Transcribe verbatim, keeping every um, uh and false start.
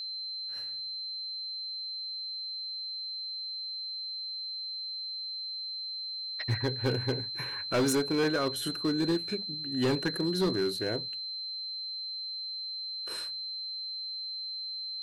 Abi zaten öyle absürt golleri hep yeni takım biz oluyoruz ya.